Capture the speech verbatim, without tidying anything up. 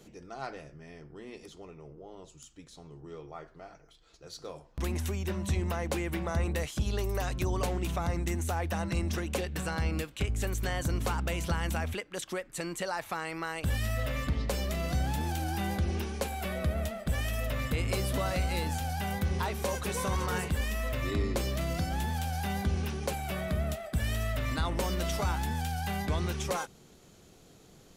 Deny that, man. Ren is one of the ones who speaks on the real life matters. Let's go. Bring freedom to my weary mind, a healing that you'll only find inside an intricate design of kicks and snares and fat bass lines. I flip the script until I find my... It is what it is. I focus on my... Yeah. Now run the track, run the track.